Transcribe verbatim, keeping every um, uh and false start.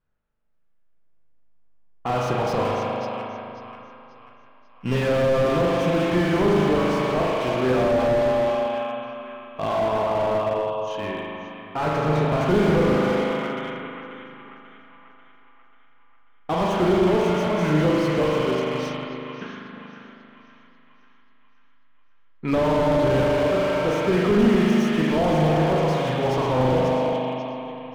Ah, c'est pour ça. Mais euh, non, sur les P G O, je jouais à Sora, je jouais à... à... c'est... Ah, t'as fait parce que... Ah, parce que le non, je crois que je joue à Sora, je sais Non, j'ai... Parce que c'était connu, mais c'était grand, je m'en rappelle pas parce que j'ai commencé à faire un